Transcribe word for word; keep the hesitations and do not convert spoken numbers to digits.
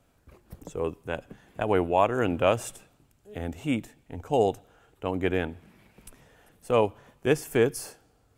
So that, that way water and dust and heat and cold don't get in. So this fits